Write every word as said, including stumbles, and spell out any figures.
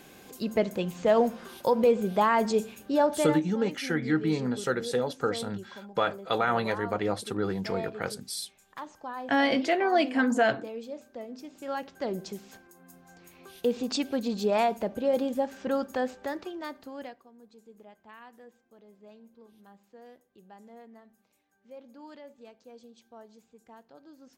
hipertensão, obesidade e alterações. So that you make sure you're being the sort of salesperson, but allowing everybody else to really enjoy your presence. Uh, it generally comes up. Gestantes e lactantes. Esse tipo de dieta prioriza frutas tanto em natura como desidratadas, por exemplo, maçã e banana, verduras, e aqui a gente pode citar todos os